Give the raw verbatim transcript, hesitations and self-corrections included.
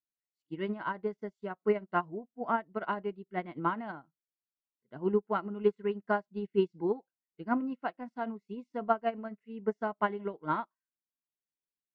Sekiranya ada sesiapa yang tahu Puat berada di planet mana. Terdahulu Puat menulis ringkas di Facebook dengan menyifatkan Sanusi sebagai Menteri Besar paling loklak